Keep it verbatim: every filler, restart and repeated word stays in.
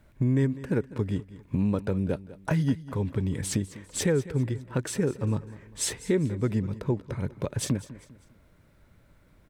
ꯅꯦꯝꯊꯔꯛꯄꯒꯤ ꯃꯇꯝꯗ ꯑꯩꯒꯤ ꯀꯣꯝꯄꯅꯤ ꯑꯁꯤ ꯁꯦꯜ-ꯊꯨꯝꯒꯤ ꯍꯛꯁꯦꯜ ꯑꯃ ꯁꯦꯝꯅꯕꯒꯤ ꯃꯊꯧ ꯇꯥꯔꯛꯄ ꯑꯁꯤꯅ